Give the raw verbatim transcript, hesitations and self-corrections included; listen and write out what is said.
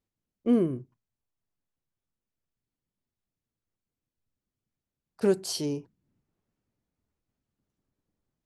음, 그렇지.